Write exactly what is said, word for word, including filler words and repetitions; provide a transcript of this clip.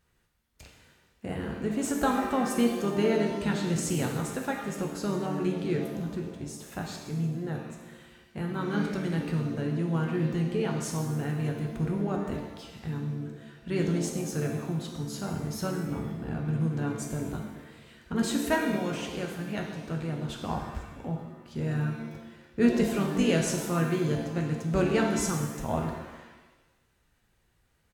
Det finns ett annat avsnitt och det är kanske det senaste faktiskt också. Och de ligger ju naturligtvis färskt i minnet. En annan av mina kunder, Johan Rudengren, som är vd på Rådek, en redovisnings- och revisionskoncern i Sörmland med över hundra anställda. Han har tjugofem års erfarenhet av ledarskap och eh, utifrån det så för vi ett väldigt böljande samtal.